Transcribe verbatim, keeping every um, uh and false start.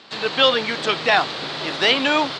The building you took down. If they knew,